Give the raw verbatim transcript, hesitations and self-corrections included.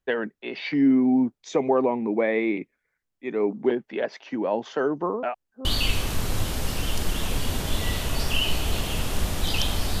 there an issue somewhere along the way, you know, with the S Q L server? Oh.